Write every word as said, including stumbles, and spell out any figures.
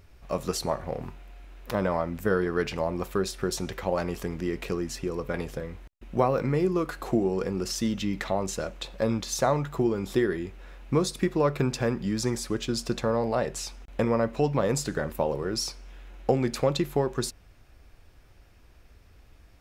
of the smart home. I know I'm very original, I'm the first person to call anything the Achilles heel of anything. While it may look cool in the C G concept, and sound cool in theory, most people are content using switches to turn on lights. And when I polled my Instagram followers, only twenty-four percent